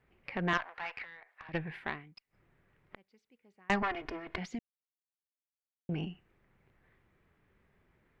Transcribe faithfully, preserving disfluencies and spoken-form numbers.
become a mountain biker out of a friend. That just because I want to do it doesn't mean me.